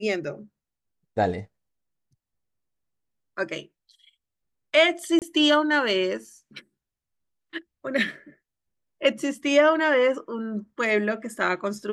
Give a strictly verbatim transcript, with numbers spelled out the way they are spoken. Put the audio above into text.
Viendo. Dale. Ok. Existía una vez, una, existía una vez un pueblo que estaba construido